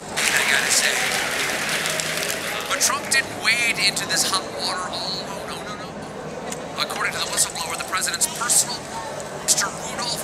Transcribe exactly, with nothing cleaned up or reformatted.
I gotta say. But Trump didn't wade into this hot water all alone. No, no, no. According to the whistleblower, the president's personal Mister Rudolph